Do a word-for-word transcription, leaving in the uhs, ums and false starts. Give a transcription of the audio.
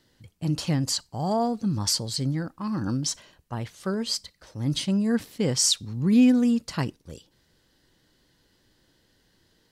And tense all the muscles in your arms by first clenching your fists really tightly.